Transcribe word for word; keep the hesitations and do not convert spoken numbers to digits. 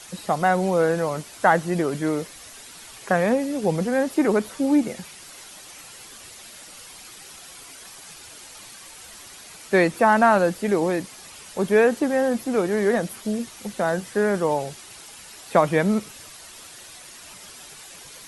小麦木的那种大鸡柳就感觉我们这边的鸡柳会粗一点。对，加拿大的鸡柳会，我觉得这边的鸡柳就是有点粗，我喜欢吃那种小学